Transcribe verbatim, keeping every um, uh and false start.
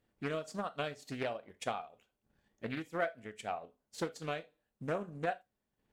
You know, it's not nice to yell at your child. And you threatened your child. So tonight, no net.